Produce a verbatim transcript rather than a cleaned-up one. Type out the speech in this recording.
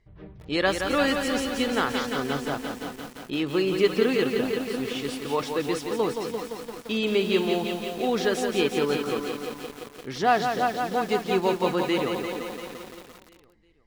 И раскроется стена, что на запад, и выйдет Рырда, существо, что без плоти. Имя ему — ужас, пепел и кровь. Жажда будет его поводырем.